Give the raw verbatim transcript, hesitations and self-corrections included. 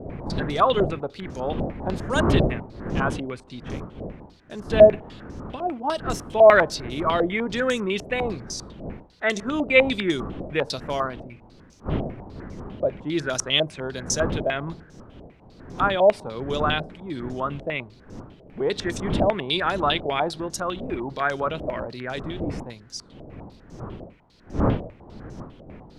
And the elders of the people confronted him as he was teaching, and said, "By what authority are you doing these things? And who gave you this authority?" But Jesus answered and said to them, "I also will ask you one thing, which if you tell me, I likewise will tell you by what authority I do these things.